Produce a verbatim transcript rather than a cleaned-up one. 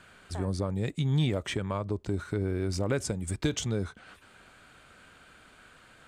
związanie i nijak się ma do tych zaleceń, wytycznych,